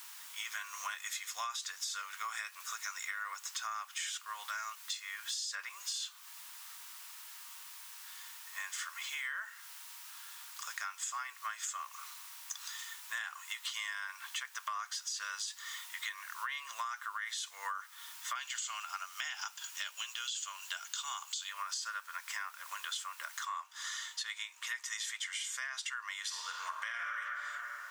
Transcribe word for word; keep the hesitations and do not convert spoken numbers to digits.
even when, if you've lost it. So go ahead and click on the arrow at the top, scroll down to Settings, and from here, click on Find My Phone. Now, you can check the box that says you can ring, lock, erase, or find your phone on a map at windows phone dot com. So you want to set up an account at windows phone dot com. So you can connect to these features faster, may use a little bit more battery.